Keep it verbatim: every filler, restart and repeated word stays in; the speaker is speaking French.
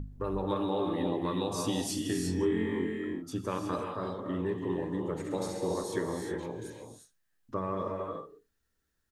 Ben, normalement, oui, normalement, si, si t'es doué, si t'as un, un, un inné, comme on dit, ben, je pense qu'il faut rassurer les gens. Ben,